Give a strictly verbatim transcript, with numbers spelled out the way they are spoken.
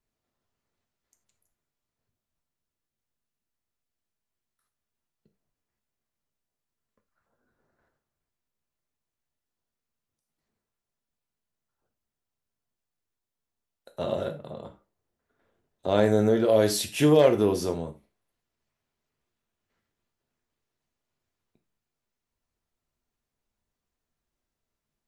Aa, aa. Aynen öyle. I C Q vardı o zaman.